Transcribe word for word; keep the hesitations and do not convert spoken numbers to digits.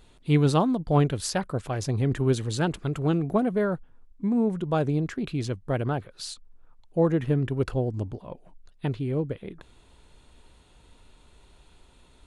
He was on the point of sacrificing him to his resentment when Guinevere, moved by the entreaties of Bredimagus, ordered him to withhold the blow, and he obeyed.